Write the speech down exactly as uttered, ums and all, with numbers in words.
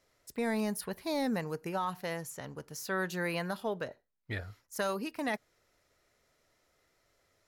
experience with him and with the office and with the surgery and the whole bit. Yeah. So he connected